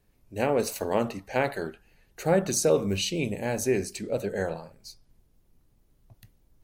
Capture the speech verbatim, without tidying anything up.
now as Ferranti Packard tried to sell the machine as is to other airlines.